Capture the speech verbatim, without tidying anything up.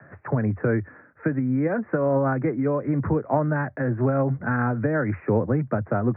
twenty-two for the year. So I'll uh, get your input on that as well uh, very shortly. But uh, look